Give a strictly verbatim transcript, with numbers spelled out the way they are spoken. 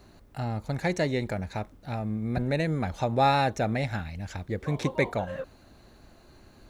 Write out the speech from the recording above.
คนไข้ใจเย็นก่อนนะครับมันไม่ได้หมายความว่าจะไม่หายนะครับอย่าเพิ่งคิดไปก่อน